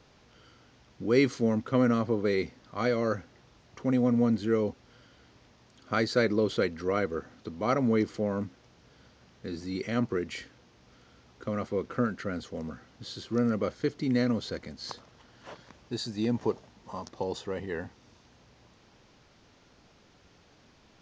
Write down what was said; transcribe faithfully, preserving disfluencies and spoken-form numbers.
waveform coming off of a I R twenty-one ten high side low side driver. The bottom waveform is the amperage coming off of a current transformer. This is running about fifty nanoseconds. This is the input uh, pulse right here.